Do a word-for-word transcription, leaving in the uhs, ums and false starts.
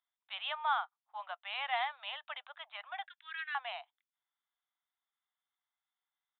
பெரியம்மா, உங்க பேரன் மேல் படிப்புக்கு ஜெர்மனுக்கு போறானாமே.